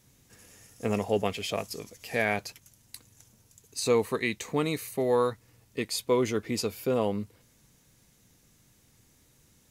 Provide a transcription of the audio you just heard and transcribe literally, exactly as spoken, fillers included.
and then a whole bunch of shots of a cat. So for a twenty-four exposure piece of film,